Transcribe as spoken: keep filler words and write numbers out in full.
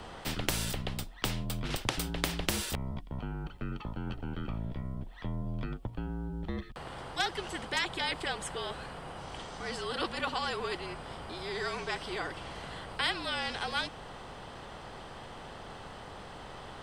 Welcome to the Backyard Film School, where there's a little bit of Hollywood in your own backyard. I'm Lauren, along